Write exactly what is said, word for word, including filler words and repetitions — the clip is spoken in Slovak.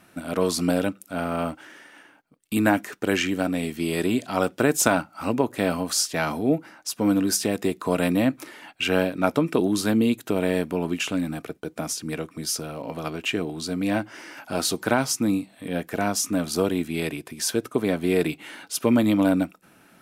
rozmer inak prežívanej viery, ale predsa hlbokého vzťahu. Spomenuli ste aj tie korene, že na tomto území, ktoré bolo vyčlenené pred pätnástimi rokmi z oveľa väčšieho územia, sú krásne, krásne vzory viery, tí svedkovia viery. Spomeniem len